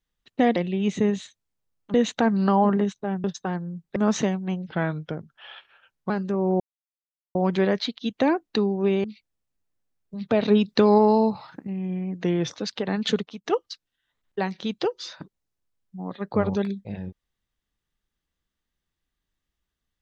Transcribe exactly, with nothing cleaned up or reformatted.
Felices, es tan nobles, tan, tan, no sé, me encantan. Cuando yo era chiquita, tuve un perrito eh, de estos que eran churquitos, blanquitos, no recuerdo Ok. el,